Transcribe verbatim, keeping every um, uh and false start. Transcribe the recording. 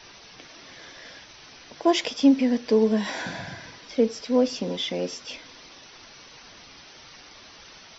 У кошки температура тридцать восемь и шесть.